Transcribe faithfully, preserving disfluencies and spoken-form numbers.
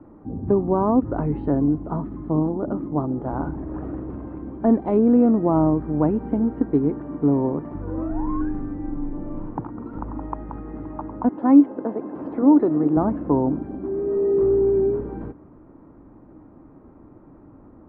The world's oceans are full of wonder, an alien world waiting to be explored. A place of extraordinary life forms